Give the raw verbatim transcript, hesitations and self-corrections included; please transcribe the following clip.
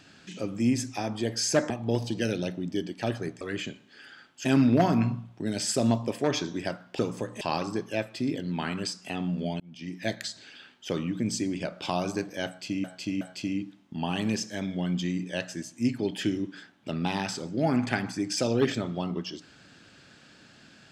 of these objects separate, both together like we did to calculate the acceleration. So M one, we're going to sum up the forces. We have so for positive F T and minus M one G X. So you can see we have positive F T, T, T minus M one G X is equal to the mass of one times the acceleration of one, which is